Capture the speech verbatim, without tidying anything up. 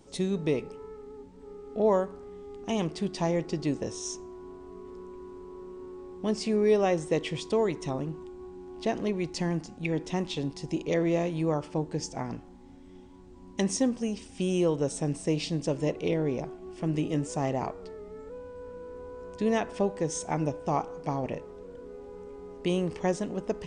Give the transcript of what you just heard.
too big, or I am too tired to do this. Once you realize that you're storytelling, gently return your attention to the area you are focused on, and simply feel the sensations of that area from the inside out. Do not focus on the thought about it. Being present with the